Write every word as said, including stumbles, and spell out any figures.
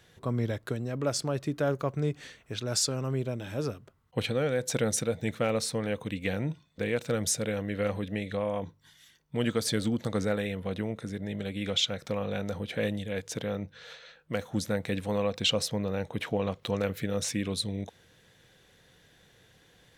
amire könnyebb lesz majd hitelt kapni, és lesz olyan, amire nehezebb? Hogyha nagyon egyszerűen szeretnék válaszolni, akkor igen, de értelemszerűen, mivel hogy még a mondjuk azt, hogy az útnak az elején vagyunk, ezért némileg igazságtalan lenne, hogyha ennyire egyszerűen meghúznánk egy vonalat, és azt mondanánk, hogy holnaptól nem finanszírozunk.